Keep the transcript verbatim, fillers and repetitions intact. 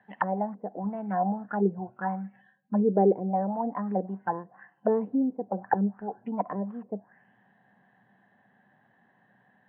Alang sa una namong kalihukan, mahibalaan namon ang labi pa, bahin sa pag-ampo pinaagi sa